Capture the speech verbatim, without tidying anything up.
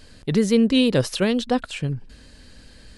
It is indeed a strange doctrine.